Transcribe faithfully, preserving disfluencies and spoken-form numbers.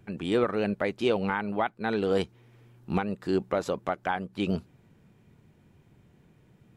ผีเรือนไปเที่ยวงานวัดนั่นเลยมันคือประสบการณ์จริง